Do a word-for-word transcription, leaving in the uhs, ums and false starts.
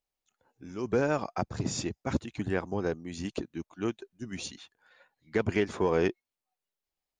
Laubert appréciait particulièrement la musique de Claude Debussy, Gabriel Fauré.